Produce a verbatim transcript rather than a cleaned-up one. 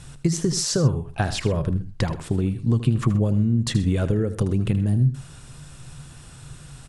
"Is this so?" asked Robin, doubtfully, looking from one to the other of the Lincoln men.